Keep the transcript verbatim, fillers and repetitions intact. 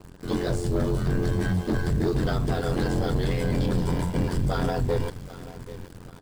Nunca suelto, eu trabalho nessa mente, para de